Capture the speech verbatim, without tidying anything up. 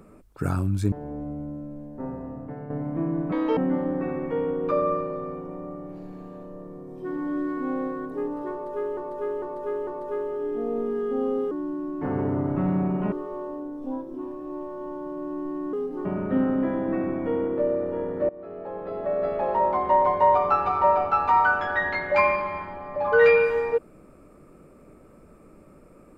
drowns in.